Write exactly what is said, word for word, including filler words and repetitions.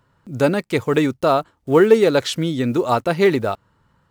ದನಕ್ಕೆ ಹೊಡೆಯುತ್ತಾ ಒಳ್ಳೆಯ ಲಕ್ಷ್ಮೀ ಎಂದು ಆತ ಹೇಳಿದ.